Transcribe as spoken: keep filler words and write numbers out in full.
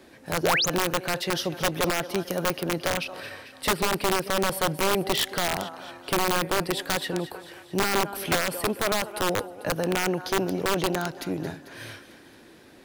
edhe për neve ka qenë shumë problematike edhe kemi dash, gjithmonë kemi thonë se bëjmë diçka, kemi me bëjë diçka që nuk, na nuk flasim për ato, edhe na nuk jemi në rolin e atyne.